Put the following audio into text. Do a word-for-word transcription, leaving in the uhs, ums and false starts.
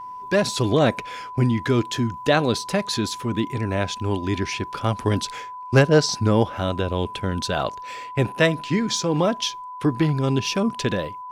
Best of luck when you go to Dallas, Texas for the International Leadership Conference. Let us know how that all turns out. And thank you so much for being on the show today.